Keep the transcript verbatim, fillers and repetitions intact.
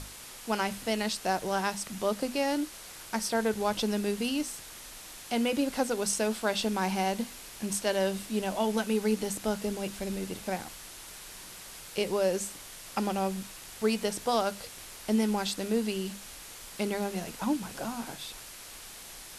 when I finished that last book again, I started watching the movies. And maybe because it was so fresh in my head, instead of, you know, oh, let me read this book and wait for the movie to come out. It was, I'm going to read this book and then watch the movie, and you're going to be like, oh my gosh.